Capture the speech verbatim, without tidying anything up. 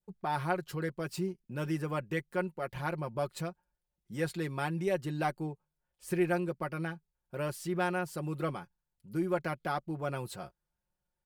पाहाड छोडेपछि नदी जब डेक्कन पठारमा बग्छ, यसले मान्डिया जिल्लाको श्रीरङ्गपटना र शिवाना समुद्रमा दुईवटा टापु बनाउँछ।